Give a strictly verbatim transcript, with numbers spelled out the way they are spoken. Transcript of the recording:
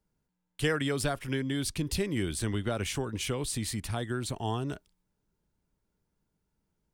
K R D O's Afternoon News continues, and we've got a shortened show. C C Tigers on